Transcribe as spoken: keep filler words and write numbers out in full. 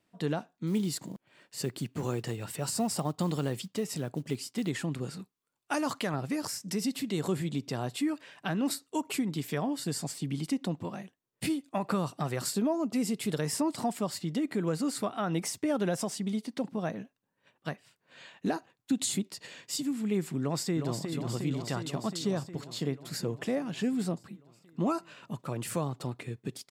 de la milliseconde. Ce qui pourrait d'ailleurs faire sens à entendre la vitesse et la complexité des chants d'oiseaux. Alors qu'à l'inverse, des études et revues de littérature annoncent aucune différence de sensibilité temporelle. Puis, encore inversement, des études récentes renforcent l'idée que l'oiseau soit un expert de la sensibilité temporelle. Bref, là, tout de suite, si vous voulez vous lancer, lancer dans une lancer, revue de littérature lancer, entière lancer, pour tirer lancer, tout ça au clair, je vous en prie. Moi, encore une fois en tant que petite